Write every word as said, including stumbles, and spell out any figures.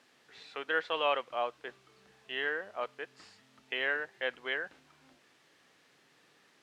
So there's a lot of outfit here, outfits, hair, headwear.